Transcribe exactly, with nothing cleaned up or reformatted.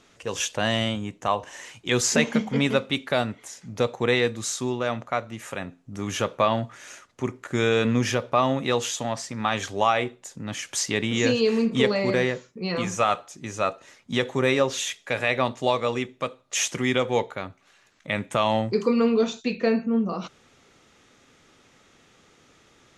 que eles têm e tal. Eu sei que a comida picante da Coreia do Sul é um bocado diferente do Japão, porque no Japão eles são assim mais light nas especiarias Sim, é muito e a leve. Coreia, Yeah. exato, exato. E a Coreia eles carregam-te logo ali para te destruir a boca. Então, Eu, como não gosto de picante, não dá.